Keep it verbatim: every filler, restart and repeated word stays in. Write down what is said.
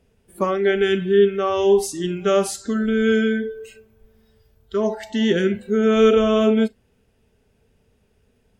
Gefangenen hinaus in das Glück, doch die Empörer müssen